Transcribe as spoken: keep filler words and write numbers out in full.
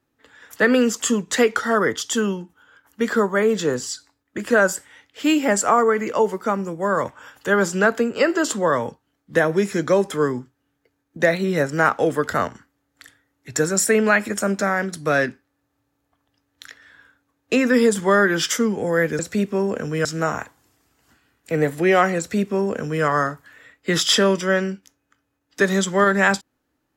That means to take courage, to be courageous, because he has already overcome the world. There is nothing in this world that we could go through that he has not overcome. It doesn't seem like it sometimes, but either his word is true or it is people and we are not. And if we are his people and we are his children, then his word has to